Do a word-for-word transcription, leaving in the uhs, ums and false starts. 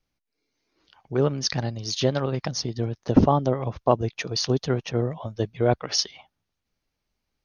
Willem Niskanen is generally considered the founder of public choice literature on the bureaucracy.